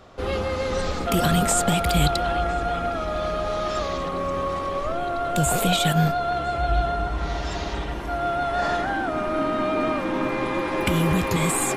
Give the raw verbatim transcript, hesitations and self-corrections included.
The unexpected. The vision. Be witness.